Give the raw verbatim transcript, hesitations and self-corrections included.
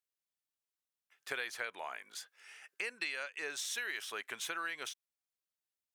Today's headlines. India is seriously considering a